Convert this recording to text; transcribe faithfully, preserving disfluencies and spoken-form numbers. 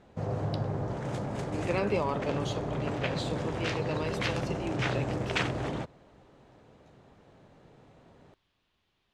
Il grande organo sopra l'ingresso proviene da maestranze di Utrecht.